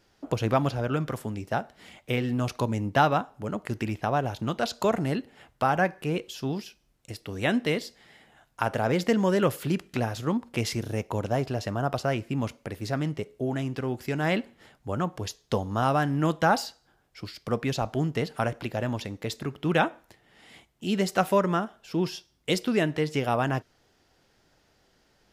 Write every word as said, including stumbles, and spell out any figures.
Pues hoy vamos a verlo en profundidad. Él nos comentaba, bueno, que utilizaba las notas Cornell para que sus estudiantes, a través del modelo Flip Classroom, que si recordáis la semana pasada hicimos precisamente una introducción a él, bueno, pues tomaban notas, sus propios apuntes, ahora explicaremos en qué estructura, y de esta forma sus estudiantes llegaban a